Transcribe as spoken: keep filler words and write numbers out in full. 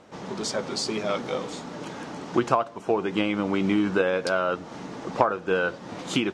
We'll just have to see how it goes. We talked before the game, and we knew that uh, part of the key to